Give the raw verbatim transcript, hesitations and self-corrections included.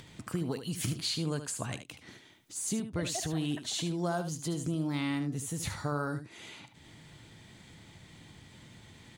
exactly what you think she looks like. Super sweet. She loves Disneyland. This is her.